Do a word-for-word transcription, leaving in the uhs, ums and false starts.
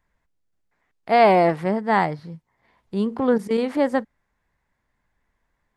É verdade. Inclusive, as